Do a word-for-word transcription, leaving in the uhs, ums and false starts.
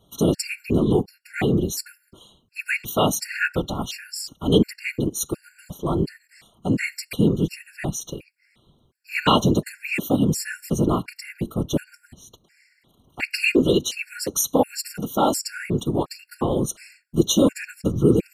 attending a local primary school, he went first to Haberdashers, an independent school in North London, and then to Cambridge University. He imagined a career for himself as an academic or journalist. At Cambridge, he was exposed for the first time to what he calls the children of the ruling